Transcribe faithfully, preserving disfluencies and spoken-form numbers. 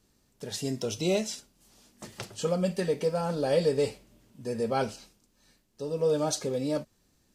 trescientos diez. Solamente le queda la L D de Deval. Todo lo demás que venía